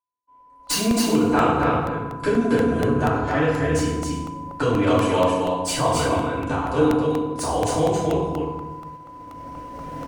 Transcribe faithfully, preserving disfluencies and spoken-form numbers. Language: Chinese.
清楚的大门根本能打开的很紧紧，更不要说敲敲门打洞洞凿窗窗户了。